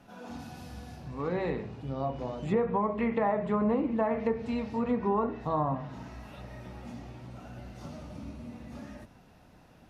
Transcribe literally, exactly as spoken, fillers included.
वे क्या बात, ये बोटी टाइप जो नहीं लाइट लगती है पूरी गोल। हाँ